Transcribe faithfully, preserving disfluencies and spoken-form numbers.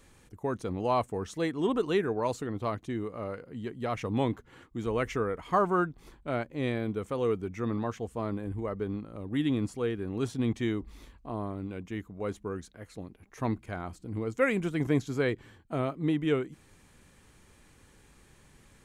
the courts and the law for Slate. A little bit later, we're also going to talk to uh, y- Yascha Mounk, who's a lecturer at Harvard uh, and a fellow at the German Marshall Fund, and who I've been uh, reading in Slate and listening to on uh, Jacob Weisberg's excellent Trumpcast, and who has very interesting things to say, uh, maybe a